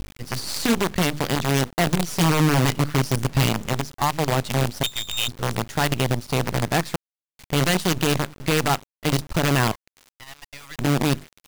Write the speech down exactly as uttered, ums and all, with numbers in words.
It's a super painful injury, and every single moment increases the pain. It was awful watching him suffer in the hospital. They tried to get him stable to have x-rays. They eventually gave, gave up and just put him out. And we